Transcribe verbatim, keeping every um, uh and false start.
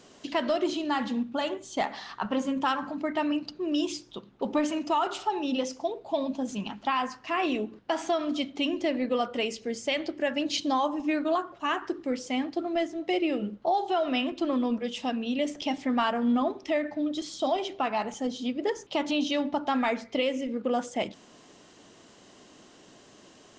Indicadores de inadimplência apresentaram um comportamento misto. O percentual de famílias com contas em atraso caiu, passando de trinta vírgula três por cento para vinte e nove vírgula quatro por cento no mesmo período. Houve aumento no número de famílias que afirmaram não ter condições de pagar essas dívidas, que atingiu o patamar de treze vírgula sete por cento.